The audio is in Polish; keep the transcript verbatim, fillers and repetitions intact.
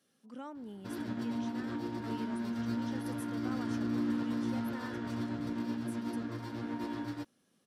Ogromnie jestem wdzięczna mojej rozmówczyni, że zdecydowała się opowiedzieć, jak znalazła się w tej